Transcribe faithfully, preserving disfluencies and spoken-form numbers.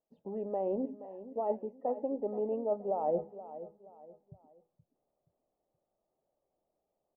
remains while discussing the meaning of life.